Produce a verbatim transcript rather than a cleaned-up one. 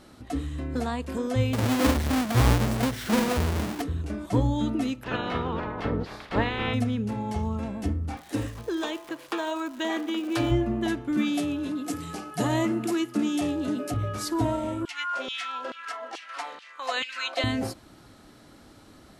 Like a lazy ocean hugs the shore, hold me close, sway me more. Like a flower bending in the breeze, bend with me, sway with me. When we dance